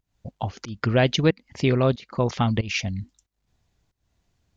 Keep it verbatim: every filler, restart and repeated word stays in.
of the Graduate Theological Foundation.